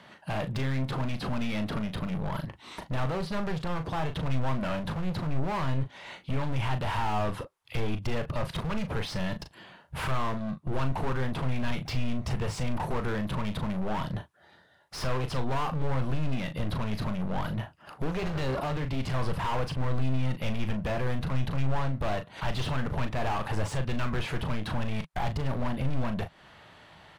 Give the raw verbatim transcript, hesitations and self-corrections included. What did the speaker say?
uh, during twenty twenty and twenty twenty-one. Now, those numbers don't apply to twenty-one, though. In twenty twenty-one, you only had to have a dip of twenty percent from one quarter in twenty nineteen to the same quarter in twenty twenty-one. So it's a lot more lenient in twenty twenty-one. We'll get into other details of how it's more lenient and even better in twenty twenty-one, but I just wanted to point that out because I said the numbers for twenty twenty. I didn't want anyone to